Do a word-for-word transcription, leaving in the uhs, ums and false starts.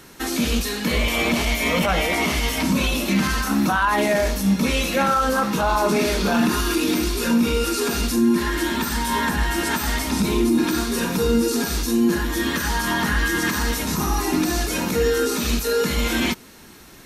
Fire, we gonna party right.